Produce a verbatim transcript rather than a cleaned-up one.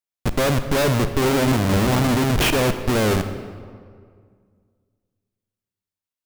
Bud fled before them on the winding shelf road.